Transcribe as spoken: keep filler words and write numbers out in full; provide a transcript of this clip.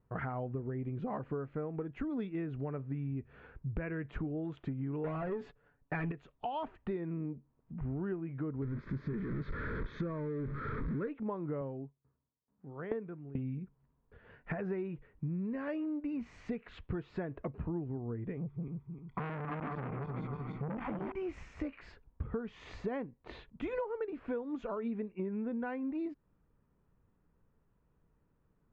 or how the ratings are for a film, but it truly is one of the better tools to utilize, and it's often really good with its decisions. So Lake Mungo randomly has a ninety-six percent approval rating. ninety-six percent. Do you know how many films are even in the nineties?